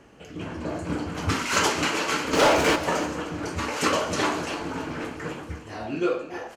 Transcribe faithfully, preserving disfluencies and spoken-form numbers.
Look.